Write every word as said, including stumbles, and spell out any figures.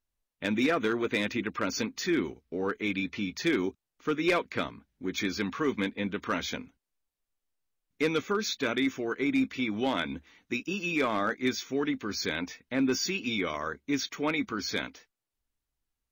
and the other with antidepressant two, or A D P two, for the outcome, which is improvement in depression. In the first study for A D P one, the E E R is forty percent and the C E R is twenty percent.